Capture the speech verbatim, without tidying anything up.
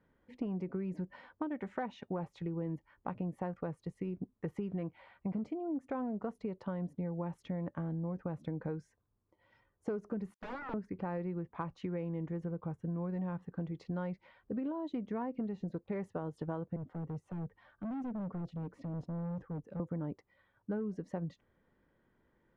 fifteen degrees with moderate to fresh westerly winds backing southwest this evening and continuing strong and gusty at times near western and northwestern coasts. So it's going to start mostly cloudy with patchy rain and drizzle across the northern half of the country tonight. There'll be largely dry conditions with clear spells developing further south, and these are going to gradually extend northwards overnight. Lows of seven to